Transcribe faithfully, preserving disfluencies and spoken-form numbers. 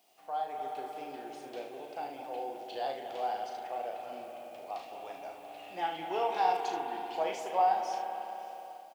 try to get their fingers through that little tiny hole of jagged glass to try to unlock the window. Now you will have to replace the glass.